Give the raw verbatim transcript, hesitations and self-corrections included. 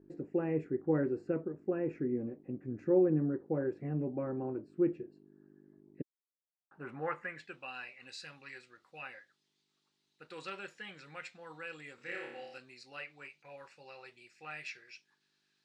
to flash requires a separate flasher unit, and controlling them requires handlebar mounted switches. There's more things to buy and assembly is required. But those other things are much more readily available than these lightweight, powerful L E D flashers.